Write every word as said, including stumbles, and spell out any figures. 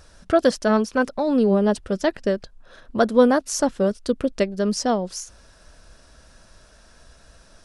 Protestants not only were not protected, but were not suffered to protect themselves.